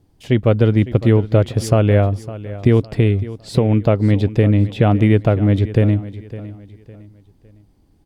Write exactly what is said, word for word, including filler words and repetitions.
ਸ਼੍ਰੀ ਪੱਧਰ ਦੀ ਪ੍ਰਤੀਯੋਗਤਾ 'ਚ ਹਿੱਸਾ ਲਿਆ ਅਤੇ ਉੱਥੇ ਸੋਨ ਤਗਮੇ ਜਿੱਤੇ ਨੇ, ਚਾਂਦੀ ਦੇ ਤਗਮੇ ਜਿੱਤੇ ਨੇ।